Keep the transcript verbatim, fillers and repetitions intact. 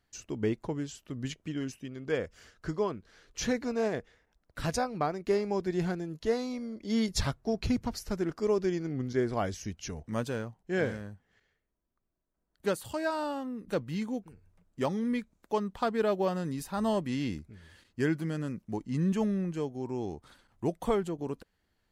수도 메이크업일 수도 뮤직비디오일 수도 있는데 그건 최근에 가장 많은 게이머들이 하는 게임이 자꾸 케이팝 스타들을 끌어들이는 문제에서 알 수 있죠. 맞아요. 예. 네. 그러니까 서양, 그러니까 미국 음. 영미권 팝이라고 하는 이 산업이 음. 예를 들면은 뭐 인종적으로 로컬적으로